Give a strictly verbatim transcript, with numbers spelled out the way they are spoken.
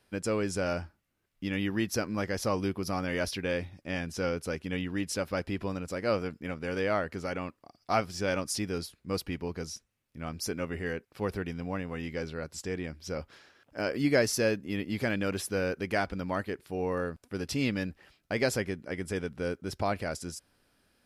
It's always, uh, you know, you read something like I saw Luke was on there yesterday. And so it's like, you know, you read stuff by people and then it's like, oh, you know, there they are. Cause I don't, obviously I don't see those most people cause, you know, I'm sitting over here at four thirty in the morning while you guys are at the stadium. So uh, you guys said, you know, you kind of noticed the, the gap in the market for, for the team. And I guess I could, I could say that the, this podcast is